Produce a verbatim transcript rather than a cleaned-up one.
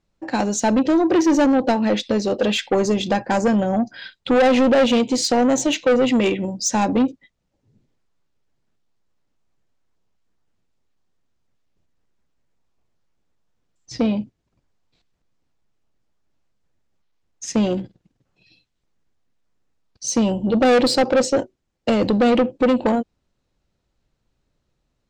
casa, sabe? Então não precisa anotar o resto das outras coisas da casa, não. Tu ajuda a gente só nessas coisas mesmo, sabe? Sim, sim, sim. Do banheiro só precisa. É, do banheiro por enquanto.